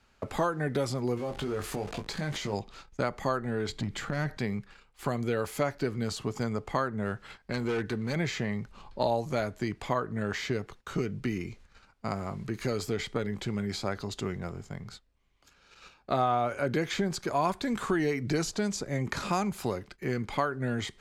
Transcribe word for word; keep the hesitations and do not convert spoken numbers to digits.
a partner doesn't live up to their full potential, that partner is detracting from their effectiveness within the partner, and they're diminishing all that the partnership could be um, because they're spending too many cycles doing other things. Uh, addictions often create distance and conflict in partners